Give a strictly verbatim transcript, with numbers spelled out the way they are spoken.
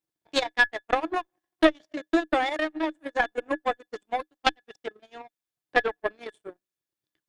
για κάθε χρόνο το Ινστιτούτο Έρευνας Βυζαντινού Πολιτισμού του Πανεπιστημίου Πελοποννήσου.